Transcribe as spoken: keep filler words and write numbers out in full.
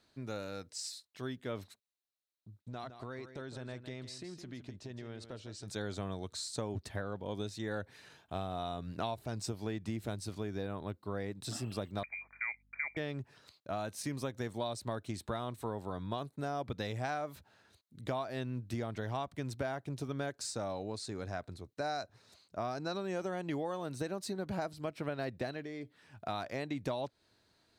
The streak of not, not great, great Thursday night games seem to be continuing, especially since Arizona looks so terrible this year. Um, offensively, defensively, they don't look great. It just seems like nothing. Uh, it seems like they've lost Marquise Brown for over a month now, but they have gotten DeAndre Hopkins back into the mix, so we'll see what happens with that. Uh, and then on the other end, New Orleans, they don't seem to have as much of an identity. Uh, Andy Dalton